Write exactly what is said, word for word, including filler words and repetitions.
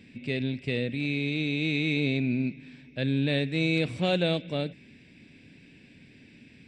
الكريم الذي خلقك